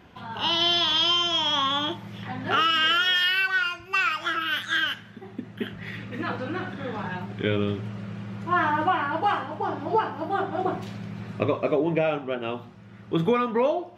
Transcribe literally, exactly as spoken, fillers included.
Đứng đứng yeah. I got I got one guy on right now. What's going on, bro?